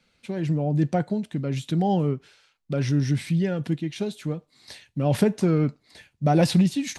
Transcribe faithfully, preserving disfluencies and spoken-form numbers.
Tu vois, et je me rendais pas compte que bah, justement, euh, bah, je, je fuyais un peu quelque chose, tu vois. Mais en fait, euh, bah, la solitude, je